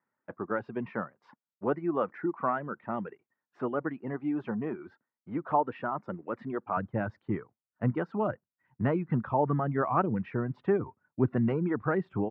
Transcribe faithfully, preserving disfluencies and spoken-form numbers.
At Progressive Insurance, whether you love true crime or comedy, celebrity interviews or news, you call the shots on what's in your podcast queue. And guess what? Now you can call them on your auto insurance too with the Name Your Price tool